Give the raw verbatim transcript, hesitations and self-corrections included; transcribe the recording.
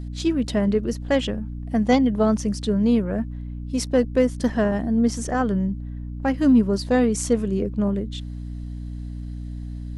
She returned it with pleasure, and then advancing still nearer, he spoke both to her and Missus Allen, by whom he was very civilly acknowledged.